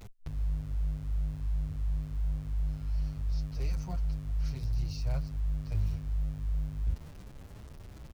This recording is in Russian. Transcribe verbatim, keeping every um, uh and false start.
Стефорд шестьдесят три.